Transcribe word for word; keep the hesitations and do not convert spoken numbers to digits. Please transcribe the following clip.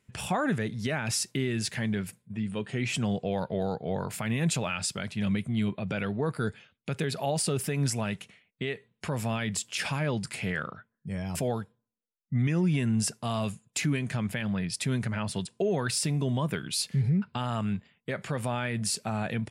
Part of it, yes, is kind of the vocational or or or financial aspect, you know, making you a better worker. But there's also things like it provides childcare yeah. for millions of two-income families, two-income households, or single mothers. Mm-hmm. Um, it provides uh,